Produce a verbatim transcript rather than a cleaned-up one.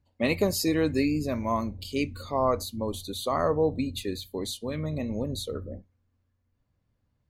Many consider these among Cape Cod's most desirable beaches for swimming and windsurfing.